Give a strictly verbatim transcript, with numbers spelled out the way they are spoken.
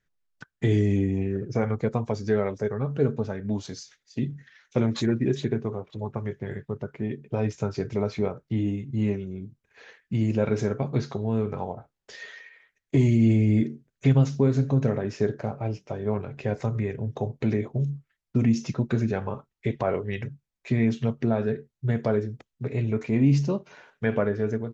Eh, o sea, no queda tan fácil llegar al Tayrona, pero pues hay buses, ¿sí? O sea, lo que quiero decir es que te toca como también tener en cuenta que la distancia entre la ciudad y, y, el, y la reserva es como de una hora. ¿Y qué más puedes encontrar ahí cerca al Tayrona? Queda también un complejo turístico que se llama Epalomino, que es una playa, me parece, en lo que he visto, me parece, haz de